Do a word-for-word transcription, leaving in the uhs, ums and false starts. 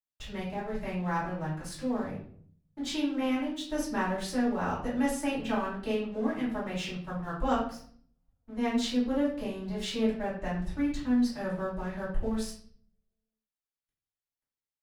to make everything rather like a story. And she managed this matter so well that Miss Saint John gained more information from her books than she would have gained if she had read them three times over by her poor